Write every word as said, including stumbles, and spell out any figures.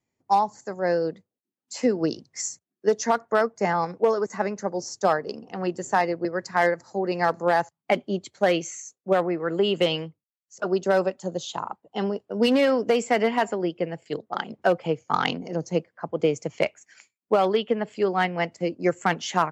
off the road two weeks. The truck broke down. Well, it was having trouble starting, and we decided we were tired of holding our breath at each place where we were leaving. So we drove it to the shop, and we, we knew they said it has a leak in the fuel line. Okay, fine. It'll take a couple days to fix. Well, leak in the fuel line went to your front shock